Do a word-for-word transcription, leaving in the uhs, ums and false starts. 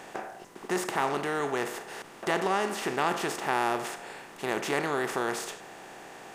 this calendar with deadlines should not just have, you know, January first,